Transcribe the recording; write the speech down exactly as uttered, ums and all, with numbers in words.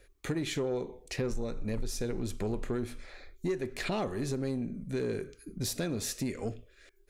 Pretty sure Tesla never said it was bulletproof. Yeah, the car is. I mean, the the stainless steel,